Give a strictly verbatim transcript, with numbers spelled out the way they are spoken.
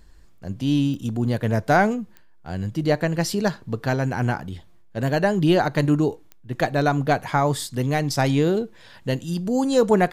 Nanti ibunya akan datang, uh, nanti dia akan kasihlah bekalan anak dia. Kadang-kadang dia akan duduk dekat dalam guard house dengan saya dan ibunya pun akan